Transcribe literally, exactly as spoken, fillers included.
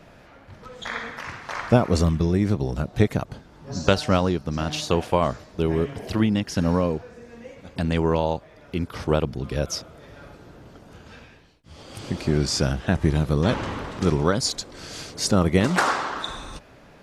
That was unbelievable, that pickup. Best rally of the match so far. There were three nicks in a row, and they were all incredible gets. I think he was uh, happy to have a let, little rest, start again.